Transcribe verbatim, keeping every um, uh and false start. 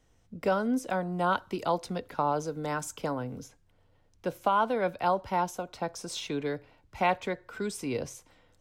Guns are not the ultimate cause of mass killings. The father of El Paso, Texas shooter Patrick Crusius